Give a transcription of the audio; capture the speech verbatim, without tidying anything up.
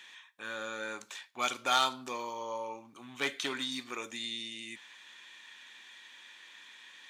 eh, guardando un, un vecchio libro di